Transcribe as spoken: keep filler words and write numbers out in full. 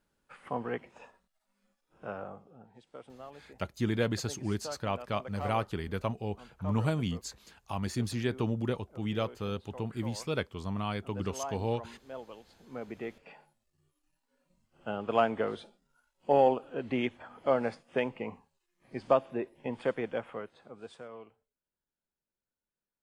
tak ti lidé by se z ulic zkrátka nevrátili. Jde tam o mnohem víc a myslím si, že tomu bude odpovídat potom i výsledek. To znamená, je to kdo z koho.